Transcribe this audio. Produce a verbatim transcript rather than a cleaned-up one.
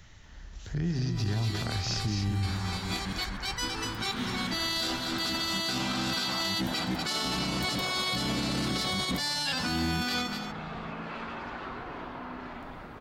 Президент России.